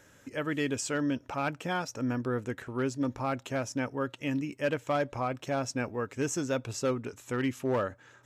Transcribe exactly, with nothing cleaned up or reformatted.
Everyday Discernment Podcast, a member of the Charisma Podcast Network and the Edify Podcast Network. This is episode thirty-four.